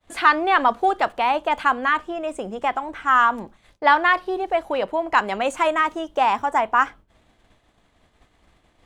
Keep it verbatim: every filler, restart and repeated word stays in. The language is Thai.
ฉันเนี่ยมาพูดกับแกให้แกทำหน้าที่ในสิ่งที่แกต้องทำแล้วหน้าที่ที่ไปคุยกับผู้กำกับเนี่ยไม่ใช่หน้าที่แกเข้าใจปะ